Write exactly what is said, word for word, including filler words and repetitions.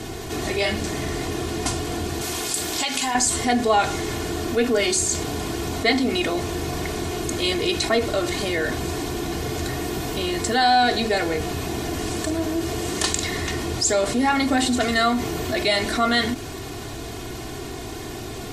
Again. Head cast, head block, wig lace, venting needle, and a type of hair. And ta-da! You got a wig. Ta-da. So if you have any questions, let me know. Again, comment.